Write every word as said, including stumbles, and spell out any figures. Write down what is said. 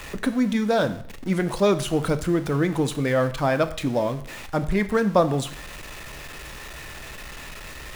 What could we do then? Even clothes will cut through at the wrinkles when they are tied up too long, and paper and bundles